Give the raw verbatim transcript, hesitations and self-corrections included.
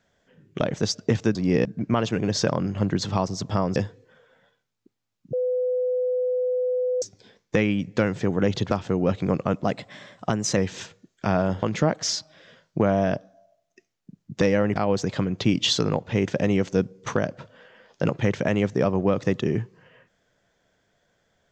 Like if this, if the year management are going to sit on hundreds of thousands of pounds, they don't feel related. They feel working on uh, like unsafe uh, contracts where they are only hours they come and teach, so they're not paid for any of the prep. They're not paid for any of the other work they do.